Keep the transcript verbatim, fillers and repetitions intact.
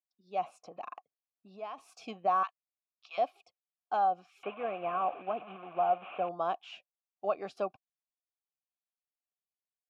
yes to that. Yes to that gift of figuring out what you love so much, what you're so